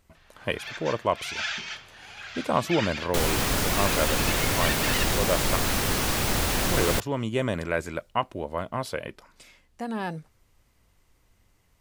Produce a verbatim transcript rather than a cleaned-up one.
Heistä puolet lapsia. Mikä on Suomen rooli kansainvälisessä mainitussa sodassa? Tarjoako Suomi jemeniläisille apua vai aseita? Tänään